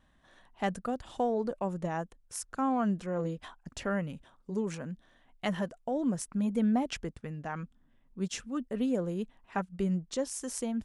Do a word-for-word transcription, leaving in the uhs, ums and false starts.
had got hold of that scoundrelly attorney, Luzhin, and had almost made a match between them, which would really have been just the same